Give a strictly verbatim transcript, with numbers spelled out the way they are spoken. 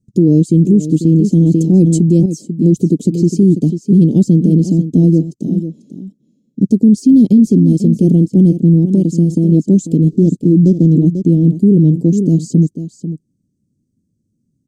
Tuoisin rustusiini sanat hard to get muistutukseksi siitä, mihin asenteeni saattaa johtaa. Mutta kun sinä ensimmäisen kerran panet minua perseeseen ja poskeni hiertyy betonilattiaan kylmän kosteassa,